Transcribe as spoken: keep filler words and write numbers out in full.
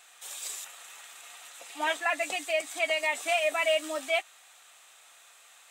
মশলা থেকে তেল ছেড়ে গেছে। এবার এর মধ্যে